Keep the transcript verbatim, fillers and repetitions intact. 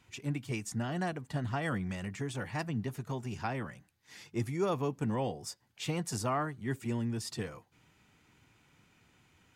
which indicates nine out of ten hiring managers are having difficulty hiring. If you have open roles, chances are you're feeling this too.